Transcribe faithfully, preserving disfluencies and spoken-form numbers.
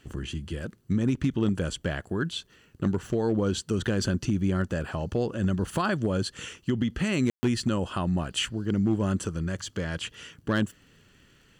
offers you get. Many people invest backwards. Number four was those guys on T V aren't that helpful. And number five was you'll be paying at least know how much. We're going to move on to the next batch. Brian,